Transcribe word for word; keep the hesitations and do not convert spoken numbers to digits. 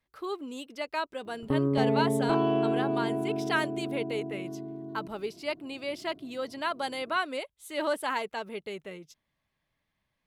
खूब नीक जकाँ प्रबन्धन करबासँ हमरा मानसिक शान्ति भेटैत अछि आ भविष्यक निवेशक योजना बनयबामे सेहो सहायता भेटैत अछि।